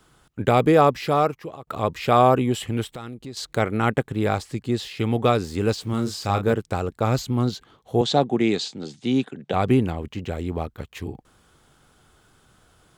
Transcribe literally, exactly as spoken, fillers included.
ڈابے آبشار چھُ اکھ آبشار یُس ہندوستان کِس کرناٹک ریاست کِس شیموگا ضلعس منٛز ساگر تالُکہَس منٛز ہوساگڈے یَس نزدیٖک ڈابے ناوٕچ جایہِ واقعہ چھُ۔